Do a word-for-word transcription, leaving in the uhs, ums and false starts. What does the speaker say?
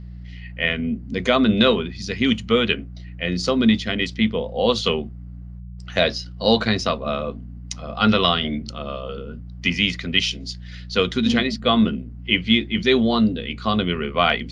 And the government knows it's a huge burden. And so many Chinese people also has all kinds of uh, uh, underlying uh, disease conditions. So to the Chinese government, if you if they want the economy revived,